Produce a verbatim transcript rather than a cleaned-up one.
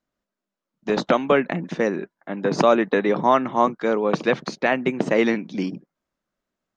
They stumbled and fell, and the solitary horn-honker was left standing silently.